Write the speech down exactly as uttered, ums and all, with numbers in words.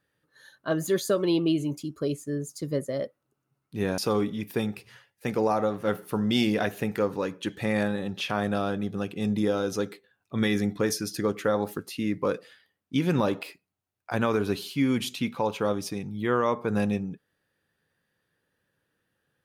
Um, there's so many amazing tea places to visit. Yeah. So you think think a lot of, for me, I think of like Japan and China and even like India as like amazing places to go travel for tea. But even like, I know there's a huge tea culture, obviously in Europe and then in